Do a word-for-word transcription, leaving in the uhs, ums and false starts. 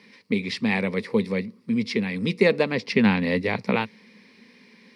mégis merre, vagy hogy, vagy mit csináljunk. Mit érdemes csinálni egyáltalán?